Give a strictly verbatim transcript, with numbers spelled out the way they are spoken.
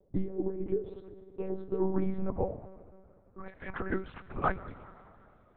The outrageous is the reasonable. Introduced lightly.